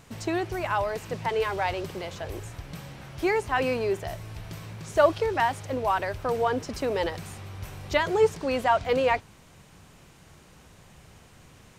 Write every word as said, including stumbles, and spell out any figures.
two to three hours depending on riding conditions. Here's how you use it. Soak your vest in water for one to two minutes. Gently squeeze out any excess